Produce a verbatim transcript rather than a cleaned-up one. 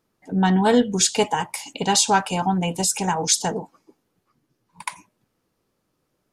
Manuel Busquetak erasoak egon daitezkeela uste du.